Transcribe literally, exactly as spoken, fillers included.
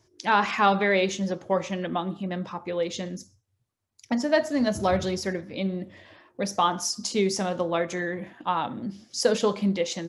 uh, how variation is apportioned among human populations. And so that's something that's largely sort of in response to some of the larger um, social conditions